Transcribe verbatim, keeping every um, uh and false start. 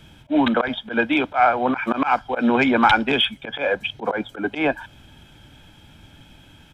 تكون رئيس بلديه، ونحن نعرف انه هي ما عندهاش الكفاءه باش تكون رئيس بلديه.